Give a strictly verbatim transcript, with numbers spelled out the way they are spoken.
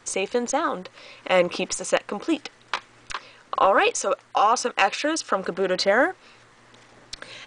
safe and sound and keeps the set complete. Alright, so awesome extras from Kabuto Terror.